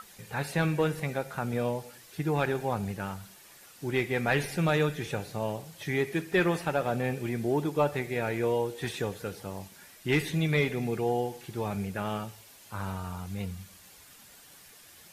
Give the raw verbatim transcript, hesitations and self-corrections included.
다시 한번 생각하며 기도하려고 합니다. 우리에게 말씀하여 주셔서 주의 뜻대로 살아가는 우리 모두가 되게 하여 주시옵소서. 예수님의 이름으로 기도합니다. 아멘.